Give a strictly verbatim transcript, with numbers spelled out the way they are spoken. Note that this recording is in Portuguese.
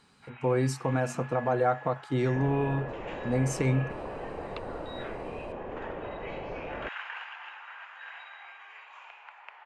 depois começa a trabalhar com aquilo, nem sempre.